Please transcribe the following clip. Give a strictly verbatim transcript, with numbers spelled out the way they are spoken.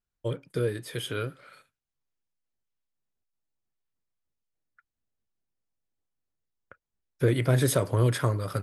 我对，确实。对，一般是小朋友唱的，很